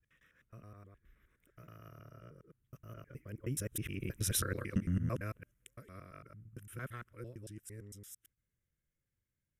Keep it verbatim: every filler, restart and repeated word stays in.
When safety necessarily